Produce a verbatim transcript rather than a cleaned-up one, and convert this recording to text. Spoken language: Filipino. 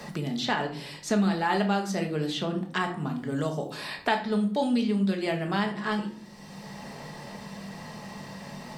pinansyal sa mga lalabag sa regulasyon at manloloko. tatlong milyong dolyar naman ang